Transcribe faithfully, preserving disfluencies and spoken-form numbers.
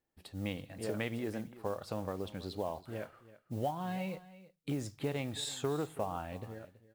to me, and yeah. so maybe isn't for some of our listeners as well. Yeah. Why is getting certified yeah.